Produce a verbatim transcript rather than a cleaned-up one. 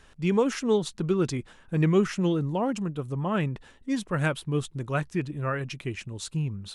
The emotional stability and emotional enlargement of the mind is perhaps most neglected in our educational schemes.